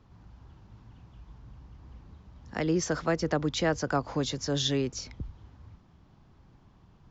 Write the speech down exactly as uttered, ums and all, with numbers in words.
алиса хватит обучаться как хочется жить